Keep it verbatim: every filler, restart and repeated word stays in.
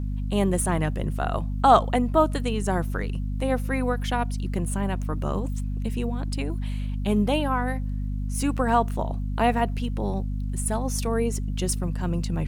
and the sign-up info. Oh, and both of these are free. They are free workshops. You can sign up for both if you want to, and they are super helpful. I've had people sell stories just from coming to my